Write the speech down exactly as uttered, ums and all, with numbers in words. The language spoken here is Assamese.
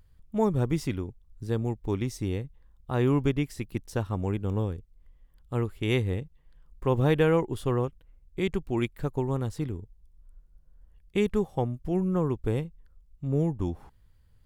মই ভাবিছিলো যে মোৰ পলিচীয়ে আয়ুৰ্বেদিক চিকিৎসা সামৰি নলয় আৰু সেয়েহে প্ৰভাইডাৰৰ ওচৰত এইটো পৰীক্ষা কৰোৱা নাছিলো। এইটো সম্পূৰ্ণৰূপে মোৰ দোষ।